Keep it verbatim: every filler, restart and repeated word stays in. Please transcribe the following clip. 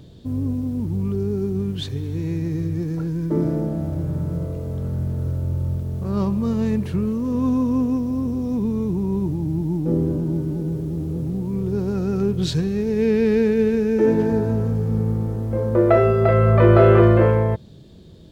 Fool's head, of my true love's head.